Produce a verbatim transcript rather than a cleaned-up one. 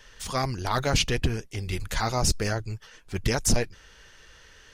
Wolfram-Lagerstätte in den Karasbergen wird derzeit